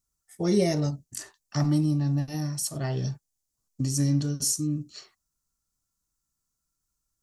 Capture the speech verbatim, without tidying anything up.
Foi ela, a menina, né, a Soraya, dizendo assim,